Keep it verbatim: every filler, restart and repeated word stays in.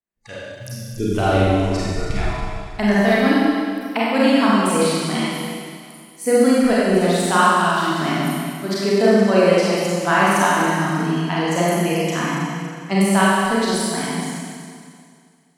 The, the value put into account. And the third one? Equity compensation plans. Simply put, these are stock option plans, which give the employee the chance to buy stock in the company at a designated time, and stock purchase plans